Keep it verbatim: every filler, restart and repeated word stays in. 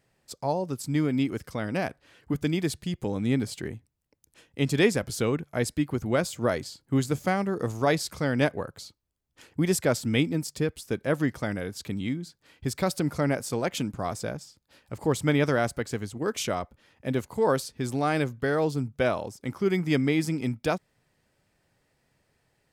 It's all that's new and neat with clarinet, with the neatest people in the industry. In today's episode, I speak with Wes Rice, who is the founder of Rice Clarinet Works. We discuss maintenance tips that every clarinetist can use, his custom clarinet selection process, of course many other aspects of his workshop, and of course his line of barrels and bells, including the amazing industrial